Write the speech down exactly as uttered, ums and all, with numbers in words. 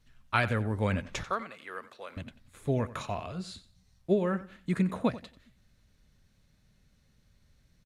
Either we're going to terminate your employment for cause, or you can quit.